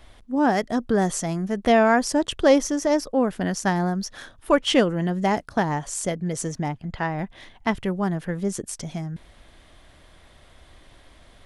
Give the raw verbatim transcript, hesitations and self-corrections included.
What a blessing that there are such places as orphan asylums for children of that class, said Missus McIntyre, after one of her visits to him.